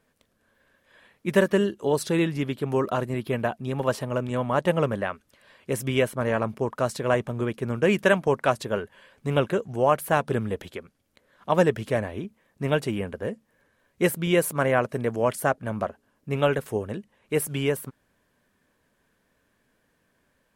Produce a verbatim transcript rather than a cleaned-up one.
ഇത്തരത്തിൽ ഓസ്ട്രേലിയയിൽ ജീവിക്കുമ്പോൾ അറിഞ്ഞിരിക്കേണ്ട നിയമവശങ്ങളും നിയമമാറ്റങ്ങളുമെല്ലാം എസ് ബി എസ് മലയാളം പോഡ്കാസ്റ്റുകളായി പങ്കുവയ്ക്കുന്നുണ്ട്. ഇത്തരം പോഡ്കാസ്റ്റുകൾ നിങ്ങൾക്ക് വാട്സാപ്പിലും ലഭിക്കും. അവ ലഭിക്കാനായി നിങ്ങൾ ചെയ്യേണ്ടത് എസ് ബി എസ് മലയാളത്തിന്റെ വാട്സാപ്പ് നമ്പർ നിങ്ങളുടെ ഫോണിൽ എസ് ബി എസ്